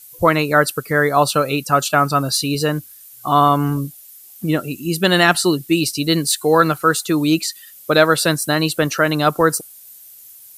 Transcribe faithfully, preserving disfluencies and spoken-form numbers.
point eight yards per carry, also eight touchdowns on the season. Um, you know, he's been an absolute beast. He didn't score in the first two weeks, but ever since then, he's been trending upwards.